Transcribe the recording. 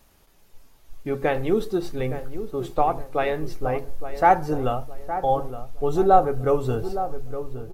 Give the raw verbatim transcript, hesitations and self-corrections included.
You can use this link to start clients like Chatzilla on Mozilla web browsers.